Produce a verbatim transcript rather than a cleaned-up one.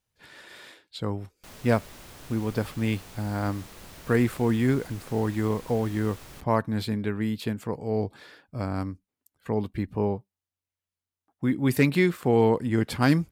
So yeah, we will definitely um, pray for you and for your all your partners in the region, for all um, for all the people. We we thank you for your time